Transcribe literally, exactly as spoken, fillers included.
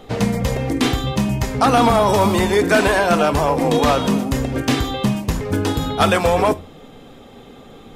alama o mi gane alama o wadu ale momo